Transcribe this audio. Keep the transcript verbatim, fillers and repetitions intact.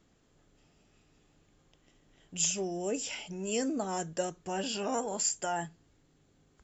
джой не надо пожалуйста